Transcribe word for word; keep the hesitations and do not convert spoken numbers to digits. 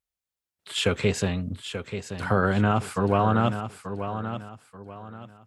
showcasing showcasing her enough or well enough or well enough or well enough.